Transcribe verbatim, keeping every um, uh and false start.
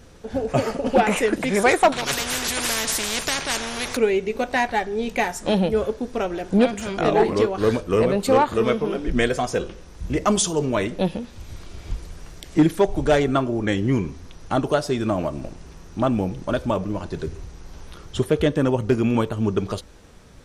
waa seen fixe dañuy journaliste yi taataan micro yi di ko taataan ñiy kaas. ñoo ëpp problème. ñut dañ ci wax dañ ci wax loolu mooy problème bi mais l'essentiel li am solo mooy. il faut que gars yi nangu ne ñun en tout cas Seydina Omar moom man moom honnêtement bu ñu waxante dëgg su fekkente ne wax dëgg moom mooy tax mu dem kaso.